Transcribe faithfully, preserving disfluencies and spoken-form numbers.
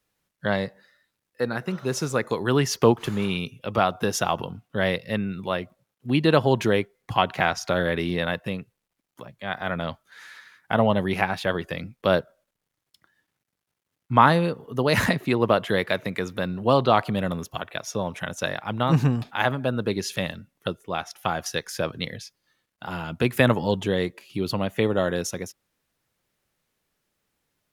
right? And I think this is like what really spoke to me about this album, right? And like we did a whole Drake podcast already, and I think like I, I don't know, I don't want to rehash everything, but my the way I feel about Drake, I think, has been well documented on this podcast. That's all I'm trying to say. I'm not, mm-hmm. I haven't been the biggest fan for the last five, six, seven years. Uh, big fan of old Drake. He was one of my favorite artists. I guess